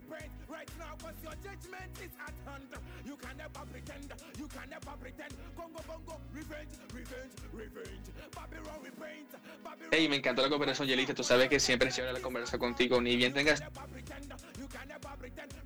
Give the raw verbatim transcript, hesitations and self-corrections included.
Right now, cause your judgment is at hand. You can never pretend, you can never pretend. Congo, Bongo, revenge, revenge, revenge. Babylon, revenge, Babylon. Hey, me encantó la cooperación, Yelita. Tú sabes que siempre es chévere la conversa contigo. Ni bien tengas